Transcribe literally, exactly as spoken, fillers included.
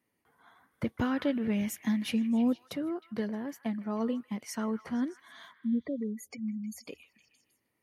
They parted ways and she moved to Dallas, enrolling at Southern Methodist University.